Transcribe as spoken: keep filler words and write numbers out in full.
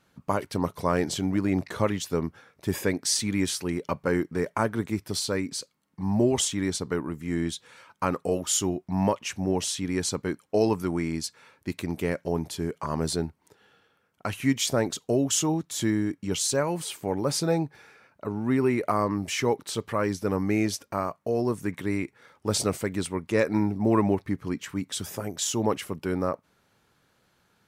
back to my clients and really encourage them to think seriously about the aggregator sites, more serious about reviews, and also much more serious about all of the ways they can get onto Amazon. A huge thanks also to yourselves for listening. I really am shocked, surprised and amazed at all of the great listener figures we're getting, more and more people each week, so thanks so much for doing that.